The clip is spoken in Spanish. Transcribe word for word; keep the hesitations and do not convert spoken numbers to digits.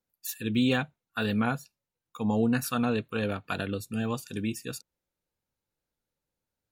Servía, además, como una zona de prueba para los nuevos servicios.